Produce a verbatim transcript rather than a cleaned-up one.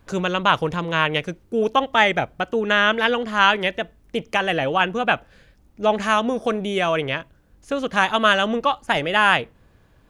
คือมันลำบากคนทำงานไงคือกูต้องไปแบบประตูน้ำร้านรองเท้าอย่างเงี้ยแต่ติดกันหลายๆวันเพื่อแบบรองเท้ามึงคนเดียวอะไรเงี้ยซึ่งสุดท้ายเอามาแล้วมึงก็ใส่ไม่ได้